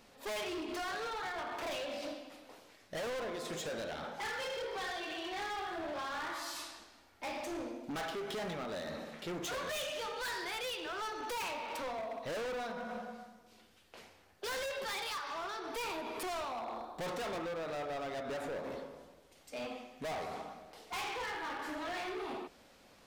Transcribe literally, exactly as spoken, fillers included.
Ferito, allora l'ho preso. E ora che succederà? E che ballerina lo lasci. E tu? Ma che, che animale è? Che uccello? Un vecchio ballerino, l'ho detto. E ora? Non impariamo, l'ho detto. Portiamo allora la, la, la gabbia fuori. Sì. Vai. E qua faccio, non è me.